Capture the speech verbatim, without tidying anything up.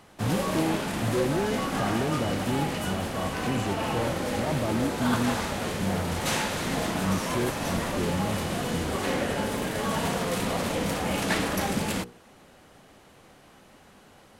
Biko denye kalenda gị maka nzukọ n'abalị iri na ise nke Maachị.